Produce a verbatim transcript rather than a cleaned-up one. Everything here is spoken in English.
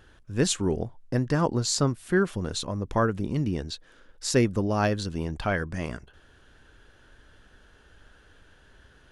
This rule, and doubtless some fearfulness on the part of the Indians, saved the lives of the entire band.